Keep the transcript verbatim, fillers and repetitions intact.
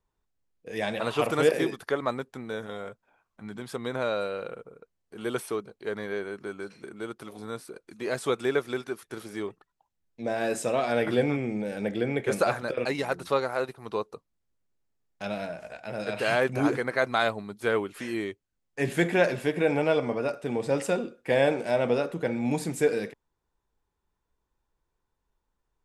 يعني انا شفت ناس كتير حرفيا. بتتكلم عن النت ان ان دي مسمينها الليله السوداء، يعني الليله التلفزيونيه دي اسود ليله في ليله في التلفزيون. ما صراحه انا جلين انا جلين كان يسطا احنا اكتر. اي حد اتفرج على الحلقه دي كان متوتر. انا انا انت قاعد مو- كانك قاعد معاهم متزاول في ايه. الفكره الفكره ان انا لما بدات المسلسل، كان انا بداته كان موسم س...